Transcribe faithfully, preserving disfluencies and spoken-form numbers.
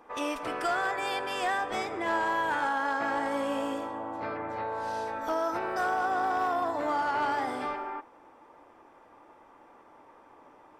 If you're calling me up at night, oh no, why?